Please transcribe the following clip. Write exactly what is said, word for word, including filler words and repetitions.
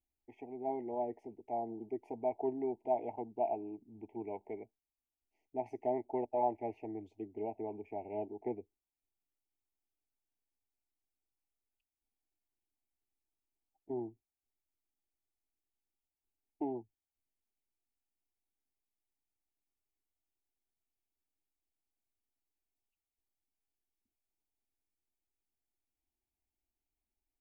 الشغل ده، واللي هو هيكسب طبعا، اللي بيكسب بقى كله وبتاع ياخد بقى البطولة وكده. نفس الكلام الكورة طبعا فيها الشامبيونز ليج دلوقتي برضه شغال وكده. مم. مم.